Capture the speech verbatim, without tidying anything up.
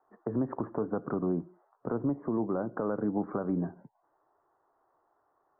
És més costós de produir, però és més soluble que la riboflavina.